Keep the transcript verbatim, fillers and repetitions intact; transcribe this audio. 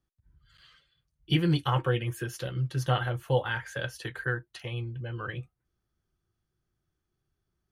Even the operating system does not have full access to curtained memory.